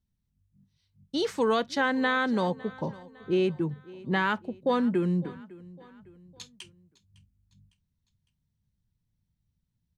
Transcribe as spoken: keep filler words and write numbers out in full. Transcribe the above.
ifuru ọcha na anụ ọkụkọ edo na akwụkwọ ndụ ndụ